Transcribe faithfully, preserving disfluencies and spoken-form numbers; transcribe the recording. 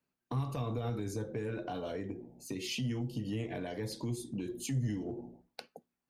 Entendant des appels à l'aide, c'est Chiyo qui vient à la rescousse de Tsuguo.